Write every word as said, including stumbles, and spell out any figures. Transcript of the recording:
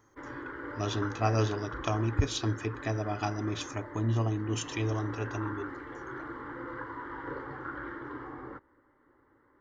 Les entrades electròniques s'han fet cada vegada més freqüents a la indústria de l'entreteniment.